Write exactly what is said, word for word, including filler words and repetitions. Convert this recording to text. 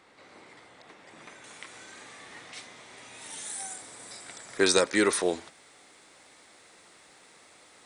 Here's that beautiful